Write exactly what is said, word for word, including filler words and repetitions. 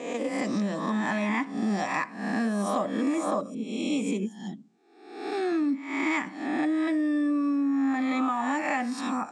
อะไรนะสดหรือไม่สดสิมันมันมันเลยมองว่าการ